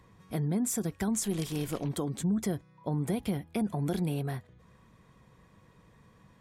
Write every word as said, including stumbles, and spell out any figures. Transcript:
en mensen de kans willen geven om te ontmoeten, ontdekken en ondernemen.